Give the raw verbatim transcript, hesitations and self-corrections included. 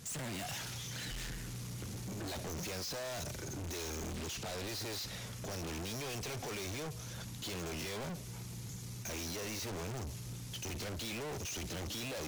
desarrollada. La confianza de los padres es cuando el niño entra al colegio, quien lo lleva, ahí ya dice, bueno, estoy tranquilo, estoy tranquila,